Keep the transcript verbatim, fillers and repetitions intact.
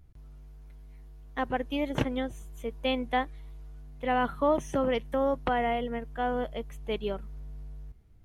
A partir de los años setenta trabajó sobre todo para el mercado exterior.